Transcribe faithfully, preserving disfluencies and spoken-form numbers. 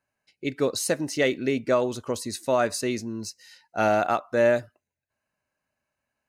He'd got seventy-eight league goals across his five seasons uh, up there.